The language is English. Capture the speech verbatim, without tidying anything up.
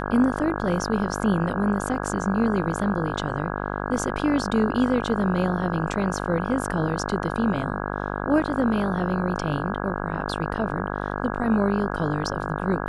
In the third place, we have seen that when the sexes nearly resemble each other, this appears due either to the male having transferred his colors to the female, or to the male having retained, or perhaps recovered, the primordial colors of the group.